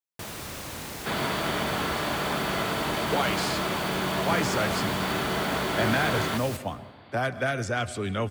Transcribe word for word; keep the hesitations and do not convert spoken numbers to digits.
Twice. Twice I've seen it. And that is no fun. That, that is absolutely no fun.